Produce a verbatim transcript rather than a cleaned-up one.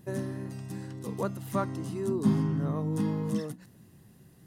But what the fuck do you know?